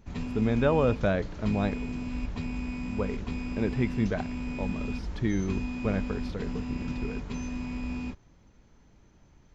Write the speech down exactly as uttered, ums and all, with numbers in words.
The Mandela effect, I'm like, wait, and it takes me back almost to when I first started looking into it.